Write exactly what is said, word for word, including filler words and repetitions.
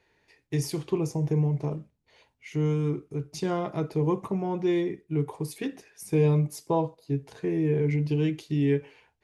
et surtout la santé mentale. Je euh, tiens à te recommander le CrossFit. C'est un sport qui est très, euh, je dirais, qui